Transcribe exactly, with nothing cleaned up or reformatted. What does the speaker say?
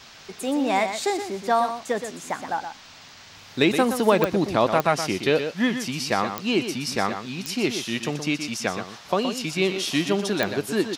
今年盛时钟就吉祥了。雷藏寺外的布条大大写着“日吉祥、夜吉祥，一切时钟皆吉祥”。防疫期间，时钟这两个字